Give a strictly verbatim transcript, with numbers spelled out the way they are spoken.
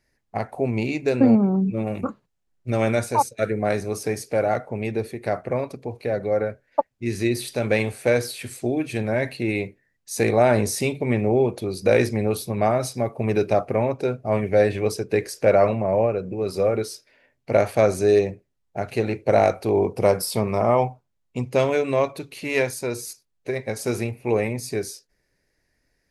A comida não, Sim. não, não é necessário mais você esperar a comida ficar pronta, porque agora existe também o fast food, né? Que, sei lá, em cinco minutos, dez minutos no máximo, a comida está pronta, ao invés de você ter que esperar uma hora, duas horas para fazer aquele prato tradicional. Então eu noto que essas, tem- essas influências